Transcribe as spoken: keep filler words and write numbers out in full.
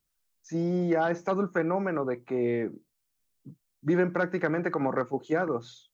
Sí, ha estado el fenómeno de que viven prácticamente como refugiados.